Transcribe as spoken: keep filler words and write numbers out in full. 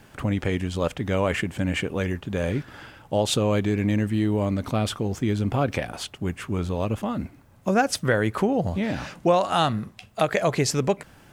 twenty pages left to go. I should finish it later today. Also, I did an interview on the Classical Theism podcast, which was a lot of fun. Oh, that's very cool. Yeah. Well, um, okay, okay. So the book